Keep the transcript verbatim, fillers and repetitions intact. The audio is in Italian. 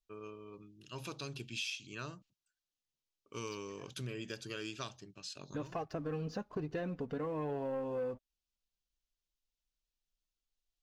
Ehm, ho fatto anche piscina. Eh, tu mi avevi detto che l'avevi fatta in passato, L'ho no? fatta per un sacco di tempo, però